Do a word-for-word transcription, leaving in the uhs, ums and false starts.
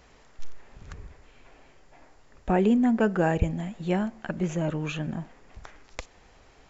полина гагарина я обезоружена